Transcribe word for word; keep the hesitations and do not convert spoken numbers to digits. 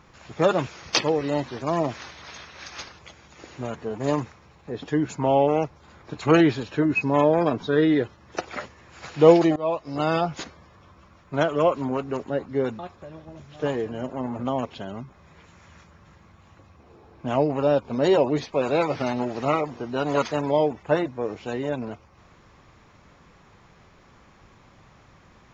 cut them forty inches long. But uh, them is too small. The trees is too small. And see, uh, Dodie rotten now. And that rotten wood don't make good stay. They don't want them knots in them. Now over there at the mill, we split everything over there, but it doesn't got them logs paid for, see, and